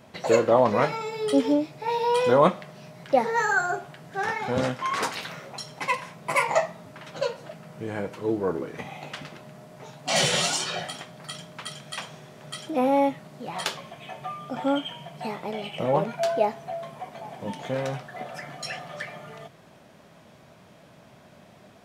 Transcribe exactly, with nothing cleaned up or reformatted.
Is that that one, right? Mm-hmm. That one? Yeah. Okay. We have overlay. Yeah. Yeah. Uh-huh. Yeah, I like that, that one. one. Yeah. Okay.